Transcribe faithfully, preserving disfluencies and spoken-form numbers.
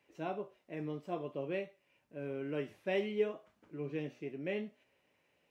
Sabo, e non sabo dove, eh, lo feglio, lo gensirmen,